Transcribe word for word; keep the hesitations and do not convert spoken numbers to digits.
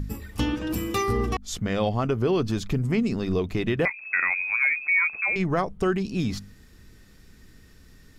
Smale Honda Village is conveniently located at Route thirty East.